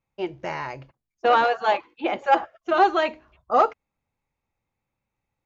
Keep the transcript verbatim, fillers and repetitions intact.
bag. So I was like, yeah, so so I was like, okay.